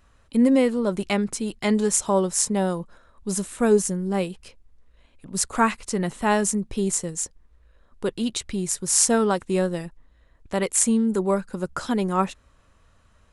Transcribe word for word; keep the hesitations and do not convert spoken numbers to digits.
In the middle of the empty, endless hall of snow was a frozen lake. It was cracked in a thousand pieces, but each piece was so like the other that it seemed the work of a cunning artist.